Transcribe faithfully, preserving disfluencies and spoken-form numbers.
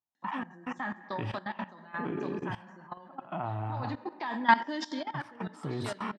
三十三十多分那种啊，中三的时候，啊，那我就不敢拿科学啊，所以我数学